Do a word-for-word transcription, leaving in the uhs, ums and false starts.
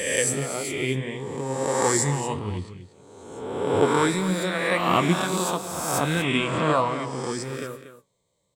अभी तक तो सब सबने देखा होगा।